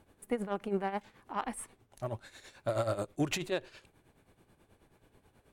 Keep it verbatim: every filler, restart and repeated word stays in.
s velkým V, A S. Ano, určitě